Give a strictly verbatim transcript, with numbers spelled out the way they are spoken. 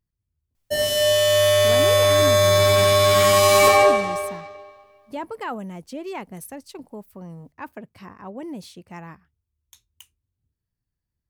ya buga wa Najeriya gasar cin kofin Afirka a wannan shekara.